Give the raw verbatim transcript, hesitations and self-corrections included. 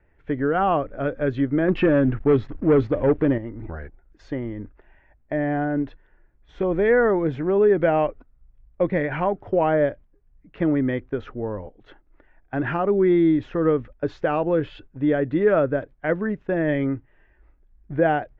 figure out, uh, as you've mentioned, was was the opening right. scene. And so there it was really about, okay, how quiet can we make this world? And how do we sort of establish the idea that everything that